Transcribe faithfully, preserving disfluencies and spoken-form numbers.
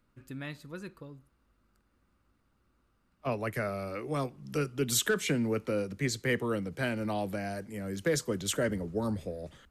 dimension. What's it called? Oh, like a well, the the description with the the piece of paper and the pen and all that. You know, he's basically describing a wormhole.